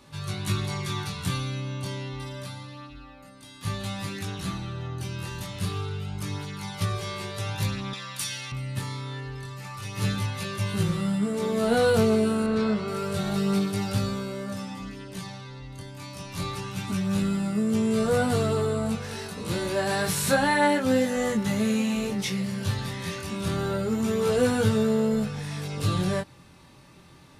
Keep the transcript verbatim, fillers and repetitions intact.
Fight with an angel.